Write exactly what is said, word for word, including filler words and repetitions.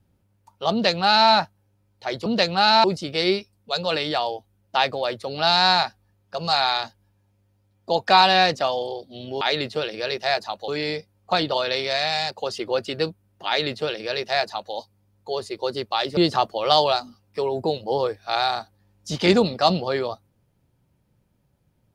諗定啦，提早定啦，自己揾個理由大局為重啦。咁啊，國家咧就唔會擺你出嚟嘅。你睇下賊婆會虧待你嘅，過時過節都擺你出嚟嘅。你睇下賊婆過時過節擺出，啲賊婆嬲啦，叫老公唔好去啊，自己都唔敢唔去喎。